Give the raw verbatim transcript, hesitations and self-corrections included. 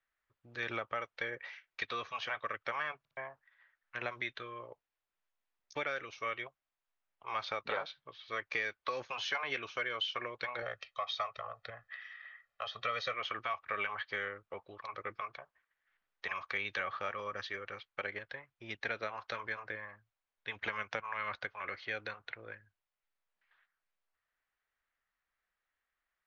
de la parte que todo funciona correctamente, en el ámbito fuera del usuario, más Ya. atrás, o sea, que todo funcione y el usuario solo tenga que constantemente. Nosotros a veces resolvemos problemas que ocurren de repente. Tenemos que ir a trabajar horas y horas para que esté. Y tratamos también de, de implementar nuevas tecnologías dentro de,